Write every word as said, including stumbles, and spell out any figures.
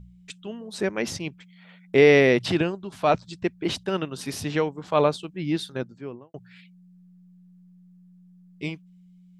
costumam ser mais simples. É, tirando o fato de ter pestana, não sei se você já ouviu falar sobre isso, né, do violão.